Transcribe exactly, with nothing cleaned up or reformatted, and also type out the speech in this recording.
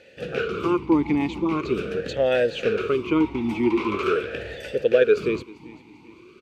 Heartbroken Ash Barty retires from the French Open due to injury. With the latest is